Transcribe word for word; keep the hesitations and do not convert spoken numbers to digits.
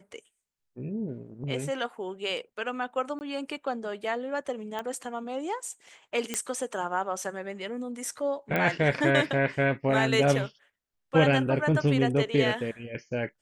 Mm, ujú. Ese lo jugué, pero me acuerdo muy bien que cuando ya lo iba a terminar o estaba a medias, el disco se trababa, o sea, me vendieron un disco mal, Ajajajaja, por mal andar, hecho, por por andar andar comprando consumiendo piratería. piratería, exacto.